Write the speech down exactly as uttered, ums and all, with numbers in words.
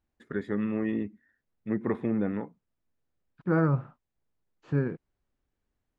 expresión muy, muy profunda, ¿no? Claro, sí.